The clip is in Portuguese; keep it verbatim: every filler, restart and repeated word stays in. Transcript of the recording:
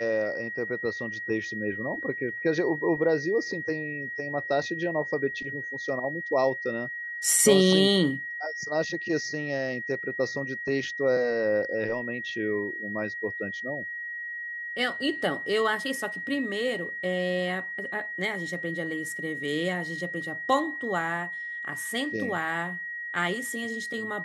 a interpretação de texto mesmo, não? Porque, porque o, o Brasil, assim, tem, tem uma taxa de analfabetismo funcional muito alta, né? Sim. Então, assim, você não acha que, assim, a interpretação de texto é, é realmente o, o mais importante, não? Eu, então, eu achei só que primeiro, é, a, a- né, a gente aprende a ler e escrever, a gente aprende a pontuar, Sim, acentuar, aí sim a gente tem sim. uma